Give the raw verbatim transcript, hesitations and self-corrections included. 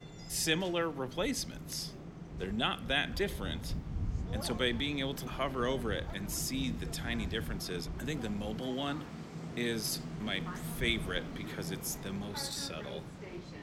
similar replacements. They're not that different. And so by being able to hover over it and see the tiny differences, I think the mobile one is my favorite because it's the most subtle.